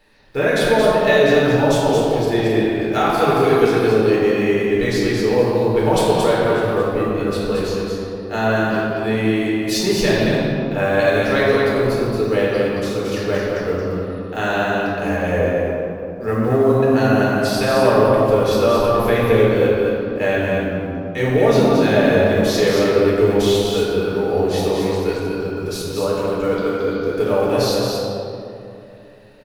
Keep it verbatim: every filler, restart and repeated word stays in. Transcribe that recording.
The next one is in the hospital, because they, after the footy visibility, they, they basically say, oh, the hospital records are being in this places, and they sneak in, uh, and they try to go into the red room, which is just a regular room, and uh, Ramon and Stella are looking for stuff, and find out that um, it wasn't uh, Sarah, the ghost, that, that wrote all these stories, that, that, that, that, the legend about that, that, that did all this.